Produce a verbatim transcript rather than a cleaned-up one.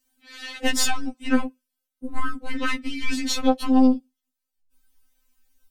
And so, you know, or we might be using some tool